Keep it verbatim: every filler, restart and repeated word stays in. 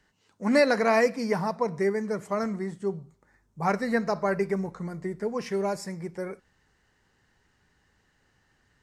उन्हें लग रहा है कि यहाँ पर देवेंद्र फडणवीस जो भारतीय जनता पार्टी के मुख्यमंत्री थे वो शिवराज सिंह की तरह